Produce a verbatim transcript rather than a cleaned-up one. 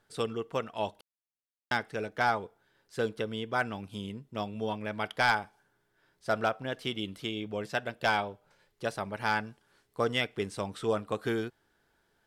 สนหลุดพ้นออกจากเทือละเก้าซึ่งจะมีบ้านหนองหินหนองม่วงและมัดก้าสำหรับเนื้อที่ดินที่บริษัทดังกล่าวจะสัมปทานก็แยกเป็นสองส่วนก็คือ